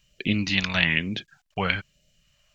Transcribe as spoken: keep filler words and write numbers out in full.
Indian land were